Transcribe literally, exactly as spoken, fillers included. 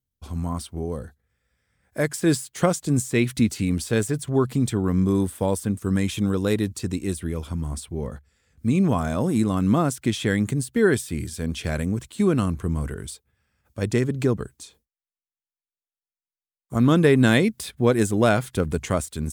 Hamas war. X's Trust and Safety team says it's working to remove false information related to the Israel-Hamas war. Meanwhile, Elon Musk is sharing conspiracies and chatting with QAnon promoters. By David Gilbert. On Monday night, what is left of the Trust and